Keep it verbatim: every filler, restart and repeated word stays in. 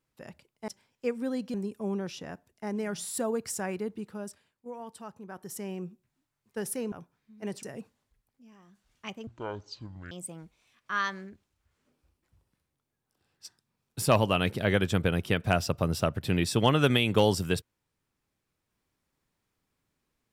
And it really gives them the ownership, and they are so excited because we're all talking about the same, the same, mm-hmm. and it's day. Yeah, I think that's amazing. Um, so hold on, I, I got to jump in. I can't pass up on this opportunity. So one of the main goals of this